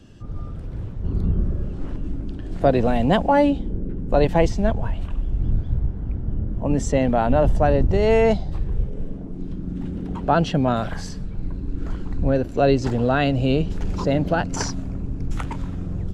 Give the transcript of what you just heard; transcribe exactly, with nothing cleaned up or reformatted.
Floaty land that way, floaty facing that way. On this sandbar, another floaty there. Bunch of marks where the floaties have been laying here, sand flats.